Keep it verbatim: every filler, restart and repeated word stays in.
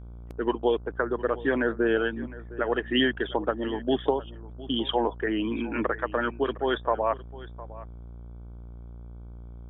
el Grupo Especial de Operaciones de la Guardia Civil, que son también los buzos, y son los que rescatan el cuerpo. Estaba